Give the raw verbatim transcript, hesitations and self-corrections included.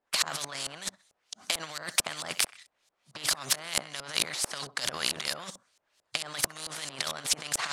have a lane and work and, like, be confident and know that you're so good at what you do and, like, move the needle and see things happen